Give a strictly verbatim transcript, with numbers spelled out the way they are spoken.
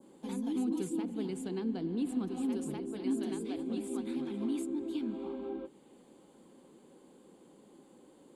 Muchos árboles sonando al mismo tiempo. Muchos árboles sonando al mismo tiempo.